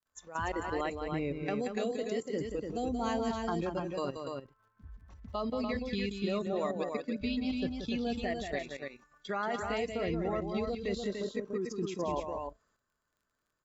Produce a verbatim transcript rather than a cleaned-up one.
Ride it like new, and we'll go the distance with low mileage under the hood. Fumble your keys no more with the convenience of keyless entry. Drive safer and more fuel efficient with the cruise control.